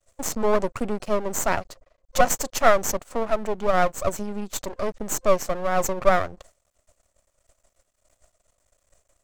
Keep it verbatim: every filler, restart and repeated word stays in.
Once more the kudu came in sight, just a chance at four hundred yards as he reached an open space on rising ground.